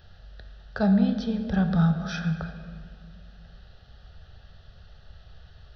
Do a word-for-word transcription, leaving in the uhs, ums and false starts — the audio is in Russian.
комедии про бабушек